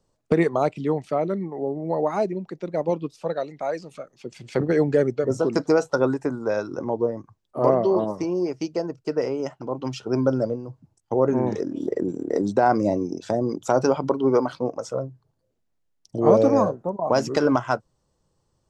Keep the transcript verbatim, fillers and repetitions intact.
فارق معاك اليوم فعلا، وعادي ممكن ترجع برضو تتفرج على اللي انت عايزه، فبيبقى يوم جامد بقى. بالظبط، بتبقى استغليت الموضوعين. آه برضو آه. في في جانب كده ايه احنا برضو مش واخدين بالنا منه، حوار الدعم يعني، فاهم؟ ساعات الواحد برضو بيبقى مخنوق مثلا و... اه طبعا طبعا وعايز يتكلم مع حد،